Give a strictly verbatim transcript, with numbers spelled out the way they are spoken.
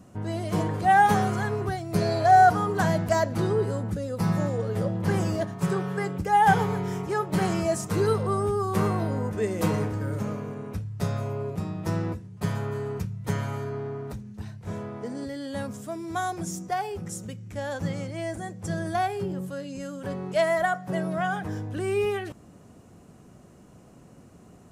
Big girls, and when you love them like I do, you'll be a fool. You'll be a stupid girl. You'll be a stupid girl. Learn from my mistakes, because it isn't too late for you to get up and run. Please.